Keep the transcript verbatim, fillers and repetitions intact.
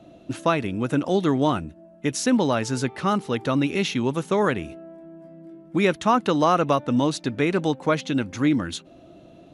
fighting with an older one, it symbolizes a conflict on the issue of authority. We have talked a lot about the most debatable question of dreamers.